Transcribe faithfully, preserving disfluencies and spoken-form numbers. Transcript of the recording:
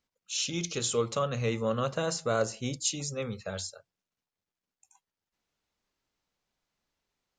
شیر که سلطان حیوانات است و از هیچ چیز نمیترسد.